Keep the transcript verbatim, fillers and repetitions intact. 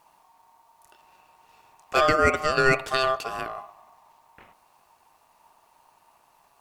The Lord of the Lord came to him.